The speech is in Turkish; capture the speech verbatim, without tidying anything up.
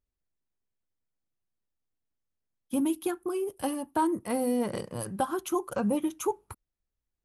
Yemek yapmayı e, ben e, daha çok e, böyle çok